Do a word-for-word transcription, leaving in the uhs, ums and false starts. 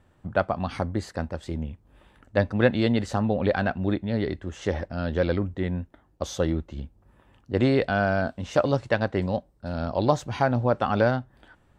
dapat menghabiskan tafsir ini. Dan kemudian ianya disambung oleh anak muridnya iaitu Syekh uh, Jalaluddin As-Sayuti. Jadi uh, insya-Allah kita akan tengok uh, Allah Subhanahu Wa Taala